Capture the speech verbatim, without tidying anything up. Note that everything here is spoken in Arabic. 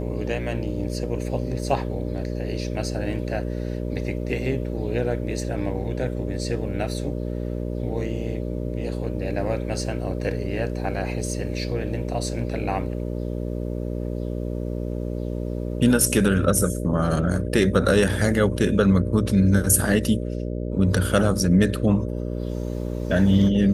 ودايما ينسبوا الفضل لصاحبه، ما تلاقيش مثلا انت بتجتهد وغيرك بيسرق مجهودك وبينسبه لنفسه وبياخد علاوات مثلا او ترقيات على حس الشغل اللي انت اصلا انت اللي عامله. في ناس كده للأسف ما بتقبل أي حاجة وبتقبل مجهود الناس عادي وتدخلها في ذمتهم يعني.